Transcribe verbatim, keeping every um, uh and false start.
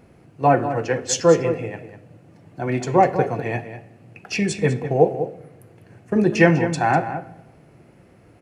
library project straight in here. Now we need to right click on here, choose import. From the general tab,